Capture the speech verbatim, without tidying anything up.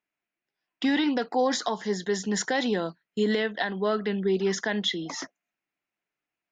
During the course of his business career, he lived and worked in various countries.